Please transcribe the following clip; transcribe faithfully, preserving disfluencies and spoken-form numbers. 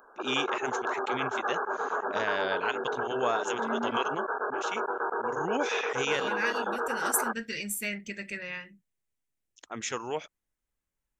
ايه احنا مش متحكمين في ده. آه العقل الباطن هو زي ما تقول ضميرنا، ماشي، والروح هي هو ال... العقل الباطن اصلا ضد الانسان كده كده يعني. مش الروح